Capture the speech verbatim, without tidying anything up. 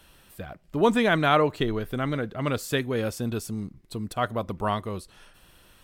that. The one thing I'm not okay with, and I'm gonna I'm gonna segue us into some some talk about the Broncos.